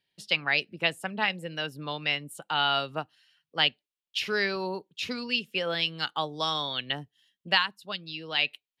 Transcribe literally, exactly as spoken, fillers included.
Interesting, right? Because sometimes in those moments of like true, truly feeling alone, that's when you like